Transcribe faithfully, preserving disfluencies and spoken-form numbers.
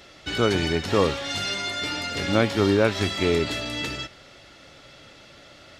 Director y director. No hay que olvidarse que